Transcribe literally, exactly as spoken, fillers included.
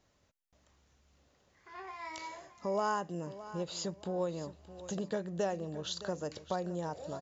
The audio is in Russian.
ладно я все понял ты никогда не можешь сказать понятно